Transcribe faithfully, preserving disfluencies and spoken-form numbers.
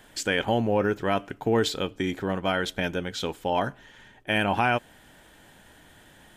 stay-at-home order throughout the course of the coronavirus pandemic so far. And Ohio